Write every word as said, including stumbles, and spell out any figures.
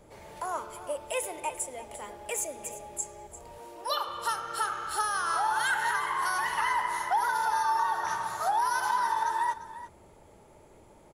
Ah, it is an excellent plan, isn't it? Wah, ha, ha, ha.